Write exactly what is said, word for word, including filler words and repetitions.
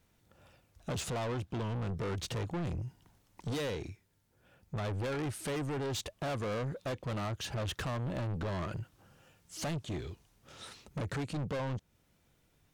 as flowers bloom and birds take wing. Yea, my very favoritest ever equinox has come and gone. Thank you. My creaking bones